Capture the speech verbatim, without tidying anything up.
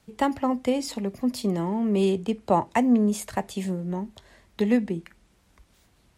Elle est implantée sur le continent mais dépend administrativement de l'E B.